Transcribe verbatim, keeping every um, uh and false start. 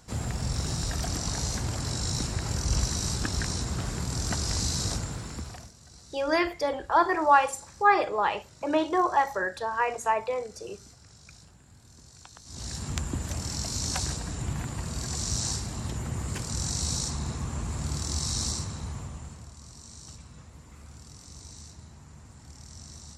He lived an otherwise quiet life and made no effort to hide his identity.